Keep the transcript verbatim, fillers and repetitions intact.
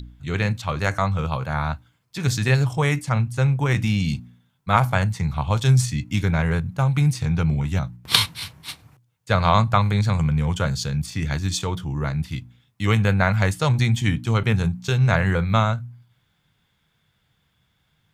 有点吵架刚和好的啊，这个时间是非常珍贵的，麻烦请好好珍惜一个男人当兵前的模样。讲好像当兵像什么扭转神器还是修图软体，以为你的男孩送进去就会变成真男人吗？